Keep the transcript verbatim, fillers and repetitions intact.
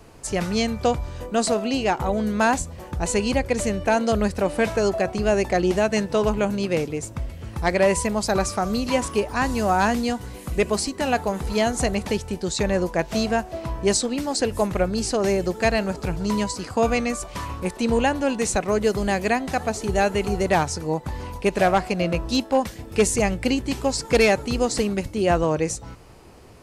El financiamiento nos obliga aún más a seguir acrecentando nuestra oferta educativa de calidad en todos los niveles. Agradecemos a las familias que año a año depositan la confianza en esta institución educativa y asumimos el compromiso de educar a nuestros niños y jóvenes, estimulando el desarrollo de una gran capacidad de liderazgo, que trabajen en equipo, que sean críticos, creativos e investigadores.